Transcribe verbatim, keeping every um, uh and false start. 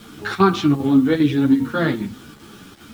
conventional invasion of Ukraine.